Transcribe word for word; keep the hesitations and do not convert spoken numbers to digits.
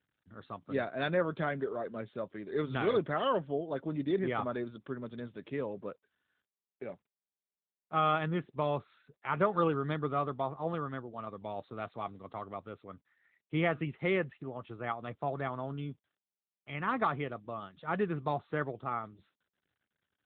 or something. Yeah, and I never timed it right myself either. It was no. really powerful. Like when you did hit yeah. somebody, it was pretty much an instant kill. But yeah. Uh, and this boss, I don't really remember the other boss. I only remember one other boss, so that's why I'm going to talk about this one. He has these heads he launches out, and they fall down on you. And I got hit a bunch. I did this boss several times.